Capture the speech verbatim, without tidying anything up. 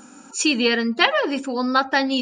Ttidirent arraw di twennaḍt-a n Yidir.